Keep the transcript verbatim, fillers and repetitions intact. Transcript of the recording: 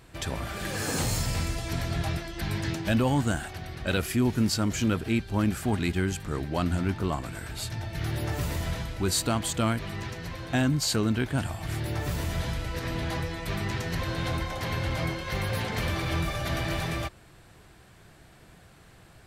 torque. And all that at a fuel consumption of eight point four liters per one hundred kilometers. With stop-start and cylinder cutoff.